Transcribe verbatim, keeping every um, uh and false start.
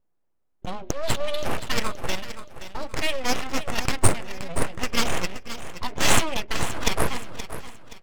Une douze minutes supplémentaires, aucune majorité absolue ne s'est dégagée, empêchant les personnes à faire.